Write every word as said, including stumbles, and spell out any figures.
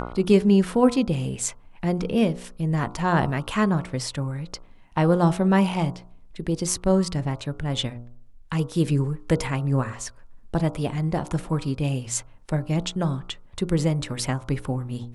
to give me forty days, and if in that time I cannot restore it, I will offer my head to be disposed of at your pleasure. I give you the time you ask, but at the end of the forty days, forget not to present yourself before me.